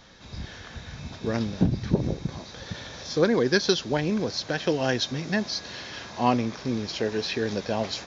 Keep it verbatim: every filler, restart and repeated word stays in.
run that twelve volt pump. So anyway, this is Wayne with Specialized Maintenance, awning cleaning service here in the Dallas